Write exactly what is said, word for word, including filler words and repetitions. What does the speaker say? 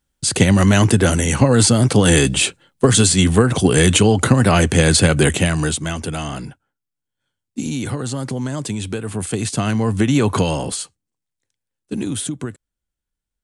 This camera mounted on a horizontal edge versus the vertical edge all current iPads have their cameras mounted on. The horizontal mounting is better for FaceTime or video calls. The new Super